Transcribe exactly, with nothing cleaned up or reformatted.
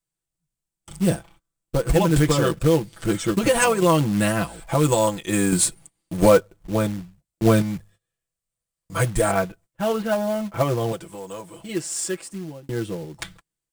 Yeah. But him in the picture, pill picture. Look at Howie Long now. Howie Long is what when when my dad. How old is Howie Long? Howie Long went to Villanova. He is sixty-one years old.